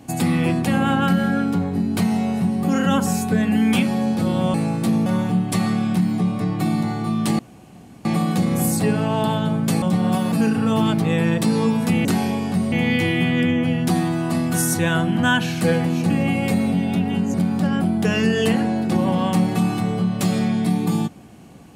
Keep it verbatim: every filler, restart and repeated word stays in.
Світять розтані все кроме любви, вся наша жизнь так далеко.